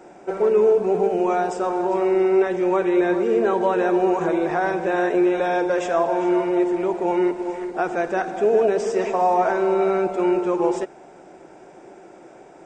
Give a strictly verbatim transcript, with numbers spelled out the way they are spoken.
قلوبهم وأسروا النجوى الذين ظلموا هل هذا إلا بشر مثلكم أفتأتون السحر وأنتم تبصرون